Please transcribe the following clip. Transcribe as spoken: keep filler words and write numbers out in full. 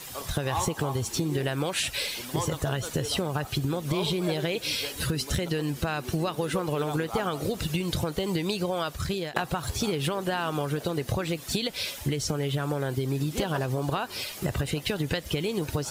traversée clandestine de la Manche. Mais cette arrestation a rapidement dégénéré. Frustré de ne pas pouvoir rejoindre l'Angleterre, un groupe d'une trentaine de migrants a pris à partie les gendarmes en jetant des projectiles, blessant légèrement l'un des militaires à l'avant-bras. La préfecture du Pas-de-Calais nous